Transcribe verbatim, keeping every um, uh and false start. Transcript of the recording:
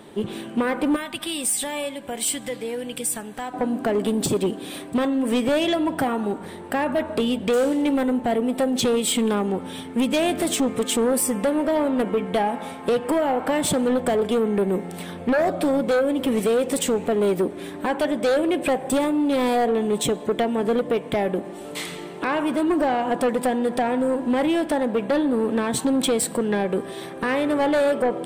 మాటి మాటికి ఇశ్రాయేలు పరిశుద్ధ దేవునికి సంతాపం కలిగించిరి. మనం విధేయులము కాము కాబట్టి దేవుణ్ణి మనం పరిమితం చేయుచున్నాము. విధేయత చూపుచు సిద్ధముగా ఉన్న బిడ్డ ఎక్కువ అవకాశములు కలిగి ఉండును. లోతు దేవునికి విధేయత చూపలేదు. అతడు దేవుని ప్రత్యామ్నాయాలను చెప్పుట మొదలుపెట్టాడు. ఆ విధముగా అతడు తన్ను తాను మరియు తన బిడ్డలను నాశనం చేసుకున్నాడు. ఆయన వలె గొప్ప